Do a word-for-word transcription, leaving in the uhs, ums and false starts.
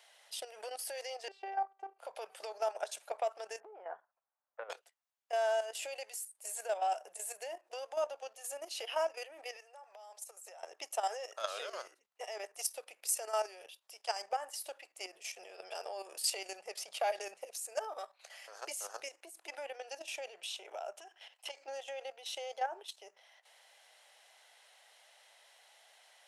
Şimdi bunu söyleyince şey yaptım. Kapa program açıp kapatma dedin ya. Evet. Ee, şöyle bir dizi de var. Dizide. Bu, bu arada bu dizinin şey her bölümü birbirinden bağımsız yani. Bir tane ha, şey, evet distopik bir senaryo. Yani ben distopik diye düşünüyorum yani o şeylerin hepsi, hikayelerin hepsini ama aha, biz, aha. Bir, biz bir bölümünde de şöyle bir şey vardı. Teknoloji öyle bir şeye gelmiş ki